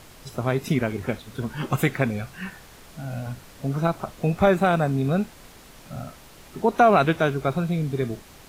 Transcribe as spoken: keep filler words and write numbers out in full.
벌써 화이팅이라 그래가지고 좀 어색하네요. 어, 공팔사 하나님은 어, 꽃다운 아들, 딸들과 선생님들의 목,